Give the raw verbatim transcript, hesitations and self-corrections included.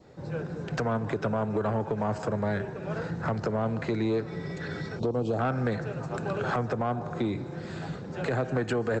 तमाम के तमाम गुनाहों को माफ़ फरमाए। हम तमाम के लिए दोनों जहान में हम तमाम की के हक़ में जो